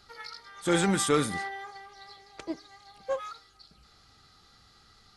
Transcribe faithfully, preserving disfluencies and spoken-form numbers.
Sözümüz sözdür.